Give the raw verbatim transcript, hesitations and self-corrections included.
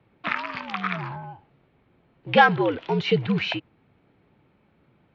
Gumball, on się dusi.